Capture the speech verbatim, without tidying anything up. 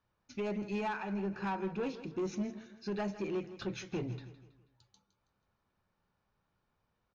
Es werden eher einige Kabel durchgebissen, so dass die Elektrik spinnt.